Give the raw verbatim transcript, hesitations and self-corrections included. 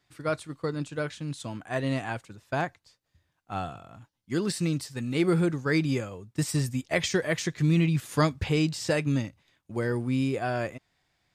Forgot to record the introduction, so I'm adding it after the fact. Uh, you're listening to the Neighborhood Radio. This is the extra extra community front page segment where we uh,